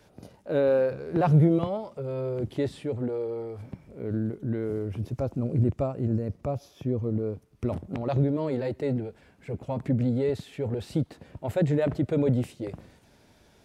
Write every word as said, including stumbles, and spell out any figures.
Euh, L'argument euh, qui est sur le, le, le... Je ne sais pas, non, il n'est pas, il n'est pas sur le plan. Non, l'argument, il a été, de, je crois, publié sur le site. En fait, je l'ai un petit peu modifié.